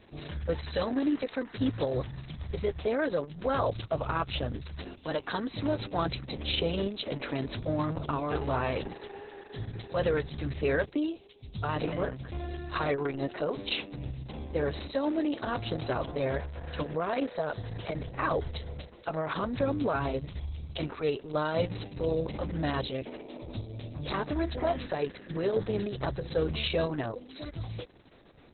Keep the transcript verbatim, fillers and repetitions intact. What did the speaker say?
with so many different people is that there is a wealth of options when it comes to us wanting to change and transform our lives. Whether it's through therapy, bodywork, hiring a coach, there are so many options out there to rise up and out of our humdrum lives and create lives full of magic. Catherine's website will be in the episode show notes.